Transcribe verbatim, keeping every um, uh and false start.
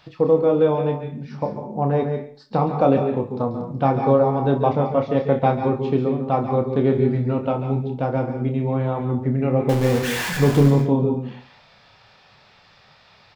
ছোটকালে অনেক স- অনেক স্টাম্প কালেক্ট করতাম। ডাকঘর, আমাদের বাসার পাশে একটা ডাকঘর ছিল। ডাকঘর থেকে বিভিন্ন টা- মুদ্রা টাকার বিনিময়ে আমরা বিভিন্ন রকমের নতুন নতুন